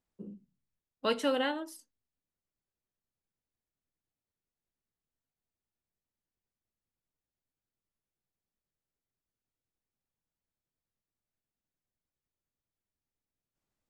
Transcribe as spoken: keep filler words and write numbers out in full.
¿Ocho grados?